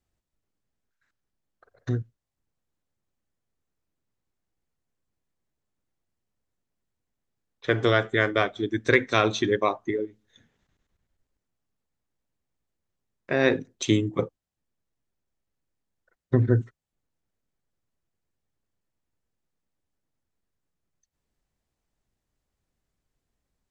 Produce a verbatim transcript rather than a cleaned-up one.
cento gatti randaggi, e tre calci dei fatti, capito? Eh, cinque.